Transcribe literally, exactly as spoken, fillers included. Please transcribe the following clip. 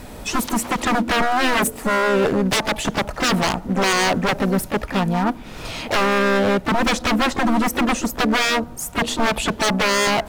szósty styczeń to nie jest data przypadkowa dla, dla tego spotkania, ponieważ to właśnie dwudziestego szóstego stycznia przypada